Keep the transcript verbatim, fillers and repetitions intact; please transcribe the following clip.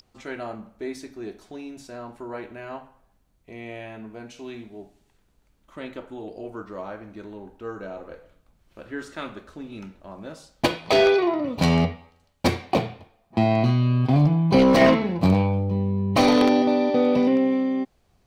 trade on basically a clean sound for right now, and eventually we'll crank up a little overdrive and get a little dirt out of it. But here's kind of the clean on this.